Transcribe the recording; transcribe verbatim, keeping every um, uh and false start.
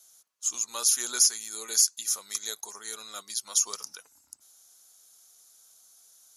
Sus más fieles seguidores y familia corrieron la misma suerte.